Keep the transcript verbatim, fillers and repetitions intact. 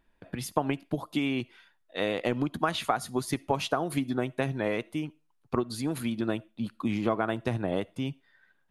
Principalmente porque é, é muito mais fácil você postar um vídeo na internet, produzir um vídeo na, e jogar na internet,